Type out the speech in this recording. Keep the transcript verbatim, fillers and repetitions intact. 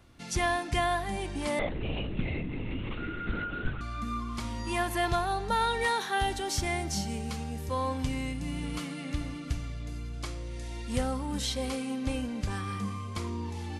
将改变。要在茫茫人海中掀起风雨，有谁明白